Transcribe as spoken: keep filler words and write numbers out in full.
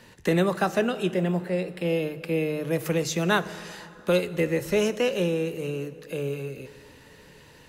Tenemos que hacernos y tenemos que, que, que reflexionar. Pues desde C G T... Eh, eh, eh,